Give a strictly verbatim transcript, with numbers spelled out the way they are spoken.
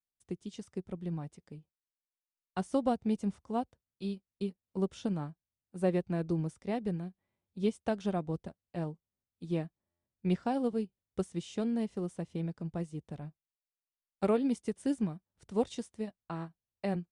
эстетической проблематикой. Особо отметим вклад И. И. Лапшина, Заветная дума Скрябина, есть также работа Л. Е. Михайловой, посвященная философеме композитора. Роль мистицизма в творчестве А. Н.